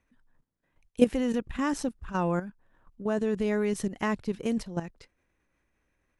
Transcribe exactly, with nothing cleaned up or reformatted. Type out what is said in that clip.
If it is a passive power, whether there is an active intellect,